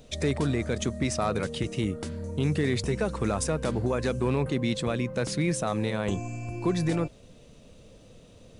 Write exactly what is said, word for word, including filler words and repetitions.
रिश्ते को लेकर चुप्पी साध रखी थी। इनके रिश्ते का खुलासा तब हुआ जब दोनों के बीच वाली तस्वीर सामने आई। कुछ दिनों